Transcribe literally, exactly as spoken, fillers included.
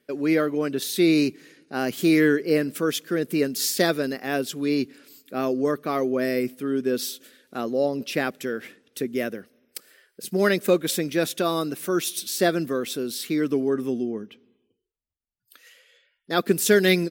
that we are going to see uh, here in First Corinthians seven as we uh, work our way through this uh, long chapter together. This morning, focusing just on the first seven verses, hear the word of the Lord. Now concerning